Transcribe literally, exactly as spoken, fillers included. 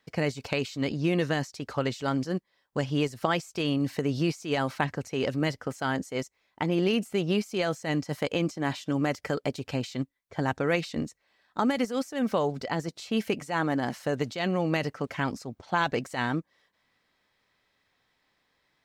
education at University College London, where he is Vice Dean for the U C L Faculty of Medical Sciences, and he leads the U C L Centre for International Medical Education Collaborations. Ahmed is also involved as a Chief Examiner for the General Medical Council P L A B exam.